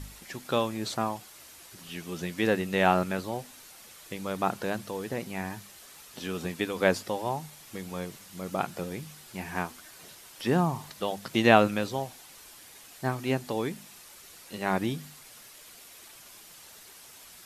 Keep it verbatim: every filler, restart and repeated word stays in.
Chúc câu như sau. Je vous invite à dîner à la maison. Mình mời bạn tới ăn tối tại nhà. Je vous invite au restaurant. Mình mời mời bạn tới nhà hàng. Bien, donc dîner à la maison. Nào đi ăn tối. Nhà đi.